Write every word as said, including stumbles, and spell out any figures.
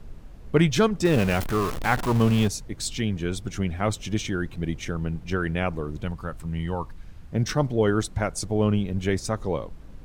But he jumped in after acrimonious exchanges between House Judiciary Committee Chairman Jerry Nadler, the Democrat from New York, and Trump lawyers Pat Cipollone and Jay Sekulow.